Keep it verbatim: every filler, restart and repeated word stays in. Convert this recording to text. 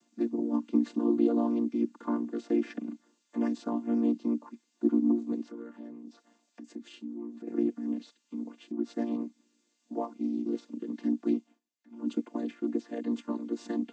They were walking slowly along in deep conversation, and I saw her making quick little movements of her hands, as if she were very earnest in what she was saying, while he listened intently, and once or twice shook his head in strong dissent.